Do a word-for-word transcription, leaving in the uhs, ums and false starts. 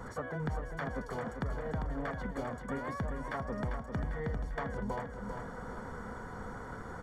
Something so typical. Rub it on and watch it go. Make yourself unstoppable. You're irresponsible.